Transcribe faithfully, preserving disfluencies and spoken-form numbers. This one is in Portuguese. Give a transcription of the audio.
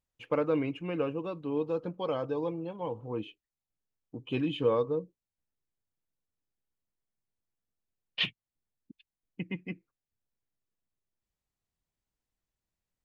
disparadamente o melhor jogador da temporada é o Lamine Yamal hoje. O que ele joga.